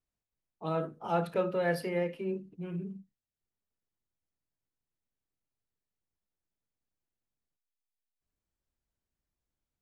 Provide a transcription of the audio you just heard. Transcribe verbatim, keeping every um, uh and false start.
और आजकल तो ऐसे है कि हम्म, हम्म,